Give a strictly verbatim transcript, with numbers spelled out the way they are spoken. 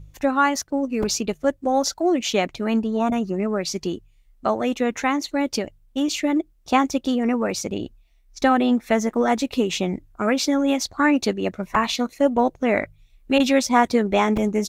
After high school, he received a football scholarship to Indiana University, but later transferred to Eastern Kentucky University, studying physical education. Originally aspiring to be a professional football player, Majors had to abandon this